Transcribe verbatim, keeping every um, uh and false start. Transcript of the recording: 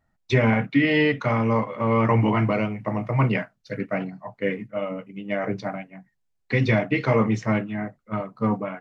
Jadi kalau uh, rombongan bareng teman-teman ya ceritanya, oke, uh, ininya rencananya. Oke, jadi kalau misalnya uh, ke Bali